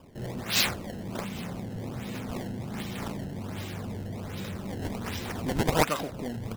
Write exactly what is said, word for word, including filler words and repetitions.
Magbubuhay ka kuko.